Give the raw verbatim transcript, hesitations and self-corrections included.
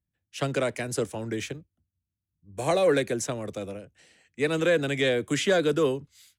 Shankara cancer foundation ಬಹಳ ಒಳ್ಳೆ ಕೆಲಸ ಮಾಡ್ತಾ ಇದ್ದಾರೆ. ಏನಂದರೆ ನನಗೆ ಖುಷಿಯಾಗೋದು